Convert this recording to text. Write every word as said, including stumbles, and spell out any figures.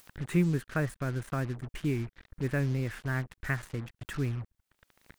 The tomb was close by the side of the pew, with only a flagged passage between.